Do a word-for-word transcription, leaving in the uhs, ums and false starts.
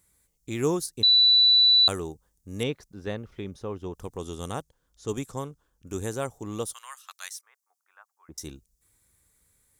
Eros আৰু next gen ফিল্মছৰ যৌথ প্ৰযোজনাত ছবিখন দুহেজাৰ ষোল্ল চনৰ সাতাইশ মে'ত মুক্তি লাভ কৰিছিল।